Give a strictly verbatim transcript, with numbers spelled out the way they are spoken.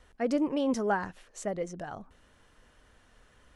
I didn't mean to laugh, said Isabel.